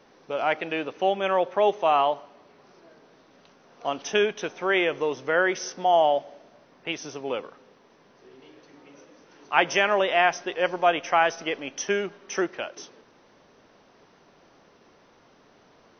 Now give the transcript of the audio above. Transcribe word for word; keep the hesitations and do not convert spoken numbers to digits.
But I can do the full mineral profile on two to three of those very small pieces of liver. So you need two pieces? I generally ask that everybody tries to get me two true cuts.